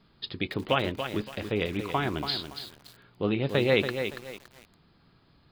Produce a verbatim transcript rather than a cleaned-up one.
to be compliant with F A A requirements. Well, the F A A